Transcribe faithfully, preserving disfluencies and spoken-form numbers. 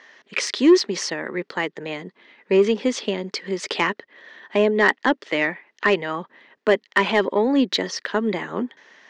"Excuse me, sir," replied the man, raising his hand to his cap. "I am not up there, I know, but I have only just come down."